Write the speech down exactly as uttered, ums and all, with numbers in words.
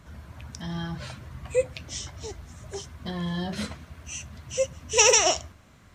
Uh, uh,